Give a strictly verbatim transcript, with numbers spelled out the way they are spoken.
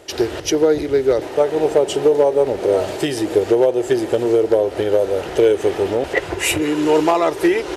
Ceva ilegal. Dacă nu face dovadă, nu prea. Fizică, dovadă fizică, nu verbal prin radar. Trebuie făcut, nu? Și normal ar fi